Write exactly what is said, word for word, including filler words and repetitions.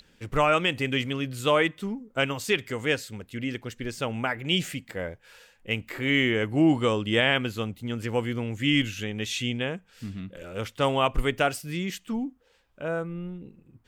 E, provavelmente em dois mil e dezoito, a não ser que houvesse uma teoria da conspiração magnífica em que a Google e a Amazon tinham desenvolvido um vírus na China, uhum. eles estão a aproveitar-se disto um,